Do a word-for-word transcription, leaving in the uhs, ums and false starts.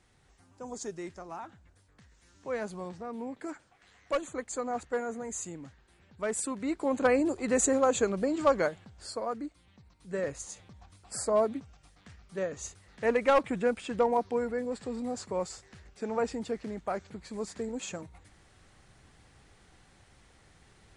Então você deita lá, põe as mãos na nuca, pode flexionar as pernas lá em cima. Vai subir contraindo e descer relaxando, bem devagar. Sobe, desce, sobe, desce. É legal que o jump te dá um apoio bem gostoso nas costas. Você não vai sentir aquele impacto que você tem no chão.